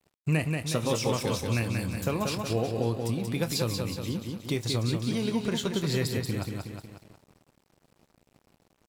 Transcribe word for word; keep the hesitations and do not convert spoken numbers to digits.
Ναι, ναι, σε αυτό το podcast. Ναι, ναι, ναι. Θέλω να σου πω ότι πήγα στη Θεσσαλονίκη και η Θεσσαλονίκη είχε λίγο περισσότερη ζέστη από την Αθήνα.